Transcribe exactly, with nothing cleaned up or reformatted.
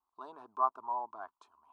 Lena had brought them all back to me.